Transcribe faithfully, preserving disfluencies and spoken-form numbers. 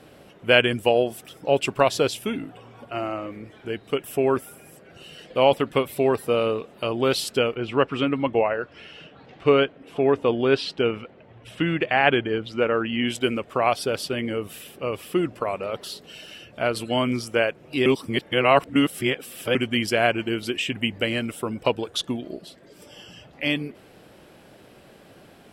that involved ultra-processed food. Um, they put forth, the author put forth a, a list, of, as Representative McGuire, put forth a list of food additives that are used in the processing of, of food products as ones that, if these additives, it should be banned from public schools. And